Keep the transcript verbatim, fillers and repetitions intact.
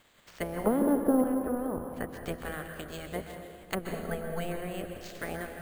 Say, why not go after all, said Stepan Arkadyevitch, evidently weary of the strain of